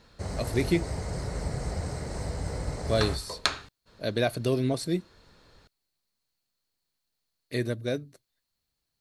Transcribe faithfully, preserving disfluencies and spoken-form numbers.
افريقي. كويس. آه، بيلعب في الدوري المصري. ايه ده بجد؟